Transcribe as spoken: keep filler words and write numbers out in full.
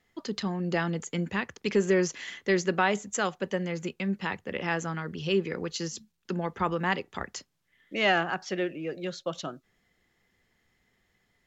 to tone down its impact, because there's there's the bias itself, but then there's the impact that it has on our behavior, which is the more problematic part. Yeah, absolutely. You're, you're spot on.